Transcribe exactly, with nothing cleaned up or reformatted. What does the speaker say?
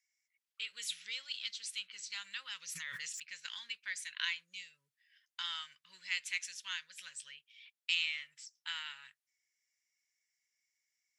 It was really interesting 'cause y'all know I was nervous because the only person I knew, um, who had Texas wine was Leslie, and, uh